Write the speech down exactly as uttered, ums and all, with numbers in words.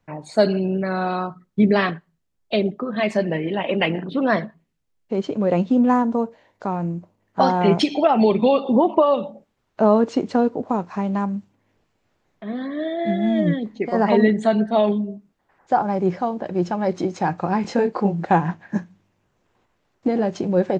À, sân uh, Him Lam, em cứ hai sân đấy là em đánh suốt ngày. Thế chị mới đánh Him Lam thôi. Còn Ơ thế à, chị cũng là một go golfer. ờ, chị chơi cũng khoảng hai năm. À, Ừ. chị Thế có là hay không, lên sân không? dạo này thì không, tại vì trong này chị chả có ai chơi cùng cả. Nên là chị mới phải